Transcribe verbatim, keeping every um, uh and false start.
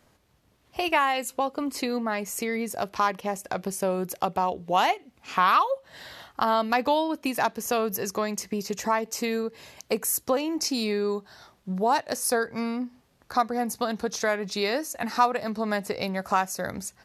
Hey guys, welcome to my series of podcast episodes about what? How? Um, my goal with these episodes is going to be to try to explain to you what a certain comprehensible input strategy is and how to implement it in your classrooms.